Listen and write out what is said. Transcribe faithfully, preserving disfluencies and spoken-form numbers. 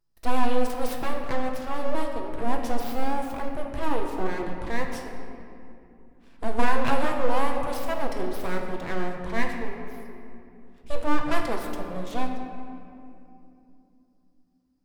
Days we spent our time making perhaps ourselves and preparing for our departure. And then a young man presented himself at our apartments. He brought letters to Brigitte.